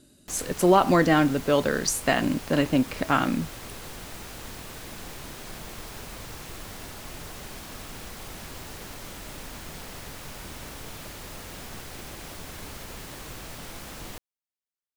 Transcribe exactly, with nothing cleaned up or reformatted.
It's, it's a lot more down to the builders than, than I think. Um,